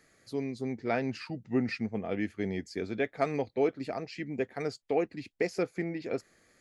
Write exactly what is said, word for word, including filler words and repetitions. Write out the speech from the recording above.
so 'n so 'n kleinen Schub wünschen von Albi Frenetzi. Also, der kann noch deutlich anschieben, der kann es deutlich besser, finde ich, als